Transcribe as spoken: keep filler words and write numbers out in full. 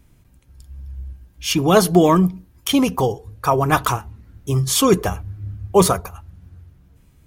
She was born Kimiko Kawanaka in Suita, Osaka.